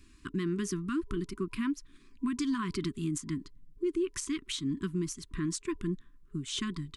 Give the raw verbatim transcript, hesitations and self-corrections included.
Members of both political camps were delighted at the incident, with the exception of Missus Panstrippen, who shuddered.